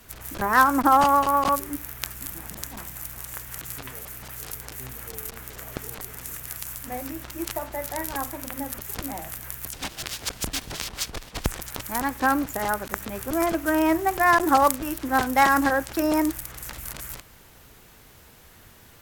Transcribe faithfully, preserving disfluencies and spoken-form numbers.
Groundhog. Maybe you stop that there and I'll take another snap. And I come south of the snake and let a grin, the groundhog dish run down her chin.